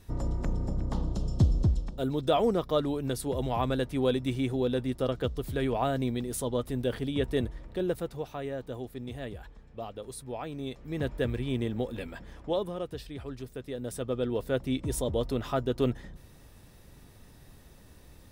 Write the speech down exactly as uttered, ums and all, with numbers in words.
المدعون قالوا إن سوء معاملة والده هو الذي ترك الطفل يعاني من إصابات داخلية كلفته حياته في النهاية بعد أسبوعين من التمرين المؤلم. وأظهر تشريح الجثة أن سبب الوفاة إصابات حادة